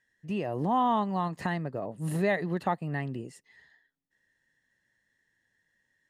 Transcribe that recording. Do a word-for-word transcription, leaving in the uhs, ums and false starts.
Dia, long, long time ago. Very, we're talking nineties.